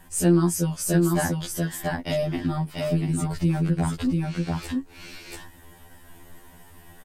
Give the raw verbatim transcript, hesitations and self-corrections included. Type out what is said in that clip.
seulement sur Substack. Substack. Euh, maintenant, vous pouvez les écouter un peu partout, un peu partout.